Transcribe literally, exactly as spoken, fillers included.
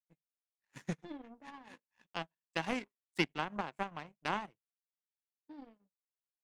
อืม ได้ อะ จะให้ สิบล้าน บาท สร้างไหม? ได้ อืม